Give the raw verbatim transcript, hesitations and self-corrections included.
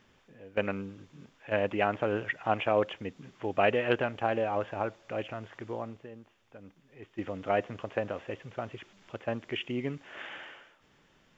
wenn man äh, die Anzahl anschaut, mit, wo beide Elternteile außerhalb Deutschlands geboren sind, dann ist sie von dreizehn Prozent auf sechsundzwanzig Prozent gestiegen.